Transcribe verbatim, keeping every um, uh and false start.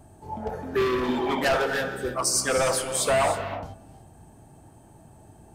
nomeadamente a Nossa Senhora da Assunção,